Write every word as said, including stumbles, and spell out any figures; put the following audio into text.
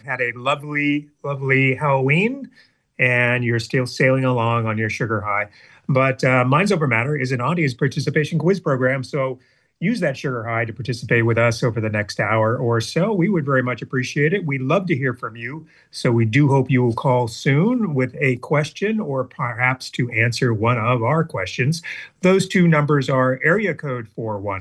had a lovely, lovely Halloween, and you're still sailing along on your sugar high. But uh, Minds Over Matter is an audience participation quiz program, so use that sugar high to participate with us over the next hour or so. We would very much appreciate it. We'd love to hear from you, so we do hope you will call soon with a question or perhaps to answer one of our questions. Those two numbers are area code four one.